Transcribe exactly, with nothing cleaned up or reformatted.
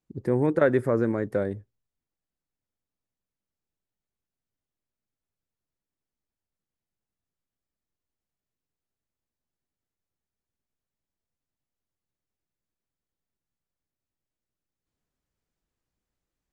Eu tenho vontade de fazer Muay Thai.